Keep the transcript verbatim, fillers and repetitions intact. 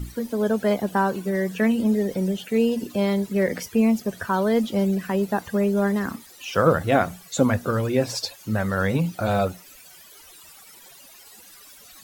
Just a little bit about your journey into the industry and your experience with college and how you got to where you are now. Sure, yeah. So my earliest memory of